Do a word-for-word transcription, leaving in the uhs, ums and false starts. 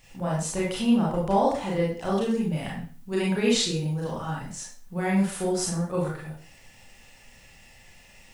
Once there came up a bald-headed elderly man with ingratiating little eyes, wearing a full summer overcoat.